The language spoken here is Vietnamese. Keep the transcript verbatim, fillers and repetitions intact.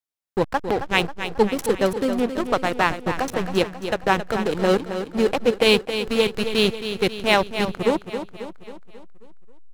của các bộ ngành cùng với sự đầu tư nghiêm túc và bài bản của các doanh nghiệp, tập đoàn công nghệ lớn như ép pê tê, vê en pê tê, Viettel, Vingroup.